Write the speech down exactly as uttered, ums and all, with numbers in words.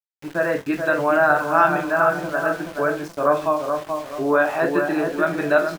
في فرق جدا، وانا هعمل اللي انا عايزه. انا نازل كويس الصراحه، وحته الاهتمام بالنفس